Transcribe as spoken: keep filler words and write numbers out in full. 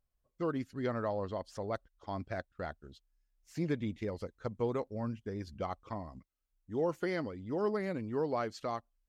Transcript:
three thousand three hundred dollars off select compact tractors. See the details at Kubota Orange Days dot com. Your family, your land, and your livestock,